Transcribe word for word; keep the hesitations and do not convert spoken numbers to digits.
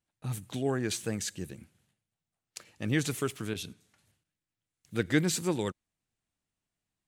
of glorious thanksgiving. And here's the first provision. The goodness of the Lord